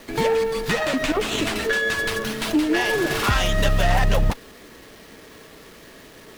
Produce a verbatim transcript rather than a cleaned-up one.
I ain't never had no